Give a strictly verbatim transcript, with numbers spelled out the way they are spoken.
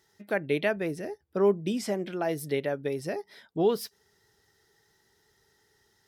का डेटाबेस है पर वो डिसेंट्रलाइज्ड डेटाबेस है। वो